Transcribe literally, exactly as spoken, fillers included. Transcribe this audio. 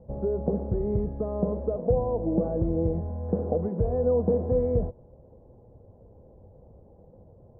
Se pousser sans savoir où aller, on buvait nos étés